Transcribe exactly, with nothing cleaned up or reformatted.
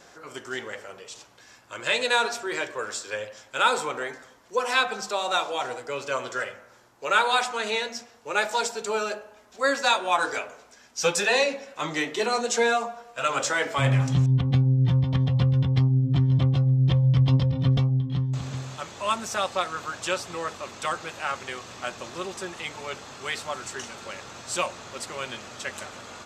of the Greenway Foundation. I'm hanging out at Spree headquarters today, and I was wondering, what happens to all that water that goes down the drain? When I wash my hands, when I flush the toilet, where's that water go? So today, I'm going to get on the trail, and I'm going to try and find out. I'm on the South Platte River just north of Dartmouth Avenue at the Littleton Inglewood Wastewater Treatment Plant. So, let's go in and check that out.